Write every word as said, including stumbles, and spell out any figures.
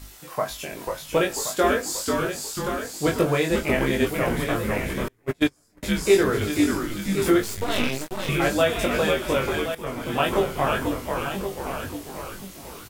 question. question. But it starts, starts, starts with the way that animated films are made, which is Just iterative. iterative. To explain, I'd like to play a clip with Michael Arndt.